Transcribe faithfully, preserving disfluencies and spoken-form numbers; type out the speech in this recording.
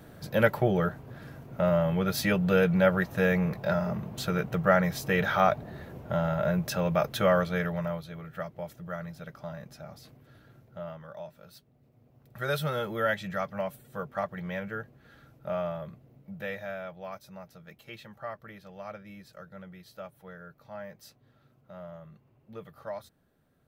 in a cooler um, with a sealed lid and everything, um, so that the brownies stayed hot uh, until about two hours later when I was able to drop off the brownies at a client's house um, or office. For this one, we were actually dropping off for a property manager. Um, they have lots and lots of vacation properties. A lot of these are going to be stuff where clients um, live across